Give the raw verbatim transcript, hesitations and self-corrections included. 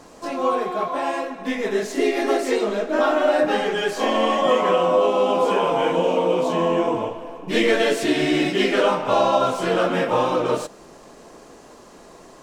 Singo le capelli, dighe de sighe, singo le parole, dighe de sì, dighe un po', se la me volo sì o no. Dighe de sì, dighe un po', se la me volo sì.